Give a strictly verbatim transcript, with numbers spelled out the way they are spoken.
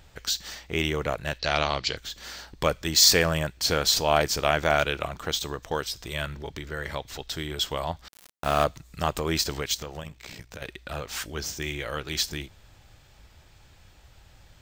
A D O dot net data objects. But these salient uh, slides that I've added on Crystal reports at the end will be very helpful to you as well. Uh, not the least of which the link that uh, with the, or at least the